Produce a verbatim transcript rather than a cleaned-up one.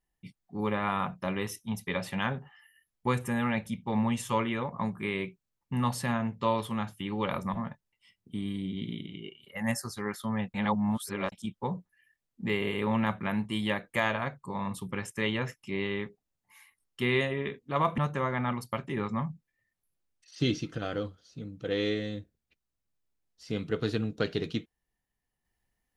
figura tal vez inspiracional, puedes tener un equipo muy sólido, aunque no sean todos unas figuras, ¿no? Y en eso se resume en algún museo del equipo, de una plantilla cara con superestrellas que, que la V A P no te va a ganar los partidos, ¿no? Sí, sí, claro. Siempre, siempre pues en un- cualquier equipo